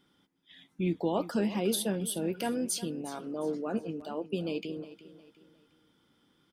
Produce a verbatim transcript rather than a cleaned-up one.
如果佢喺上水金錢南路搵唔到便利店